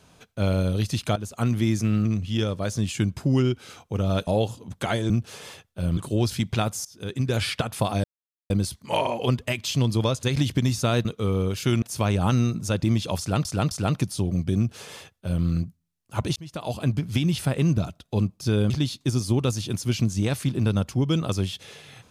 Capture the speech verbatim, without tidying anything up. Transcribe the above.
Äh, richtig geiles Anwesen, hier, weiß nicht, schön Pool oder auch geil, ähm, groß, viel Platz, äh, in der Stadt vor allem. Oh, und Action und sowas. Tatsächlich bin ich seit äh, schön zwei Jahren, seitdem ich aufs Land, Land, Land gezogen bin, ähm, habe ich mich da auch ein wenig verändert. Und äh, tatsächlich ist es so, dass ich inzwischen sehr viel in der Natur bin. Also ich